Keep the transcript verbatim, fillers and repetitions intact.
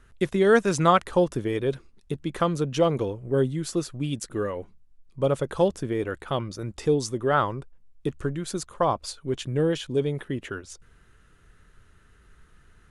If the earth is not cultivated, it becomes a jungle where useless weeds grow. But if a cultivator comes and tills the ground, it produces crops which nourish living creatures.